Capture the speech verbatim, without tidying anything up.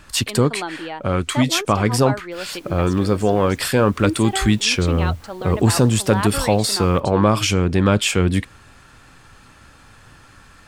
TikTok, euh, Twitch par exemple. Euh, nous avons euh, créé un plateau Twitch euh, euh, au sein du Stade de France, euh, en marge des matchs euh, du